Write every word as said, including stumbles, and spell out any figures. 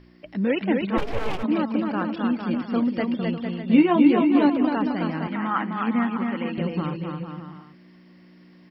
အမေရိကန်ပြည်ထောင်စုကုလသမဂ္ဂခရီးစဉ်အဆုံးသတ်ပြီးနယူးယောက်မြို့ကုလသမဂ္ဂဆိုင်ရာမြန်မာအမြဲတမ်းကိုယ်စားလှယ်ရုံးမှာ